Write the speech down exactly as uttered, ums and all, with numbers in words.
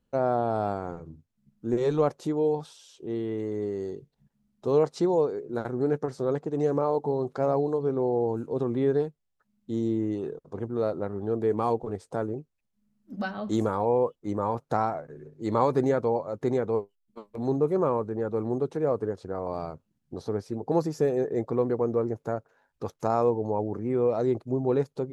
a leer los archivos, eh, todos los archivos, eh, las reuniones personales que tenía Mao con cada uno de los otros líderes, y por ejemplo la, la reunión de Mao con Stalin, Wow. y Mao, y Mao está, y Mao tenía todo, tenía todo el mundo quemado, tenía todo el mundo choreado, tenía choreado a, nosotros decimos, ¿cómo se dice en, en Colombia cuando alguien está tostado, como aburrido, alguien muy molesto,